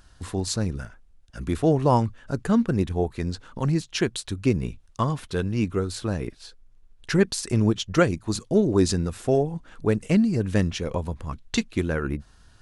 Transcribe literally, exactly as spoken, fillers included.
skillful sailor, and before long accompanied Hawkins on his trips to Guinea after Negro slaves. Trips in which Drake was always in the fore when any adventure of a particularly